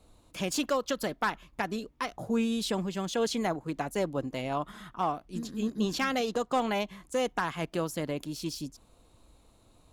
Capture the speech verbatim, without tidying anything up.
提醒过足侪摆，家己爱非常非常小心来回答这个问题哦。哦，而而且呢，伊个讲呢，这大海桥势呢，其实是